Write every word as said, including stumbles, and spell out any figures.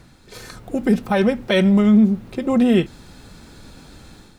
กูปิดไฟไม่เป็นมึงคิดดูดิ